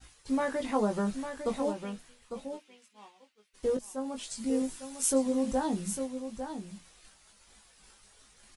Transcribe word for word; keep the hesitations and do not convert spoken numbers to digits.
To Margaret, however, Margaret, the whole thing, the whole thing, there was so much to do, so little done, so little done.